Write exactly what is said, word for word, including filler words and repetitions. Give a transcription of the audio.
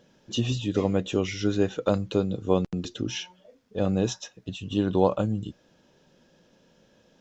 Petit-fils du dramaturge Joseph Anton von Destouches, Ernest étudie le droit à Munich.